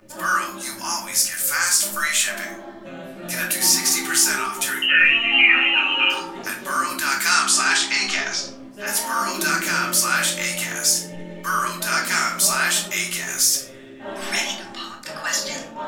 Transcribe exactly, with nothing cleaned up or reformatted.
Whirl, you always get fast, free shipping. Get up to sixty percent off during at burrow.com slash ACAST. That's burrow.com slash ACAST. burrow.com slash ACAST. Ready to pop the question?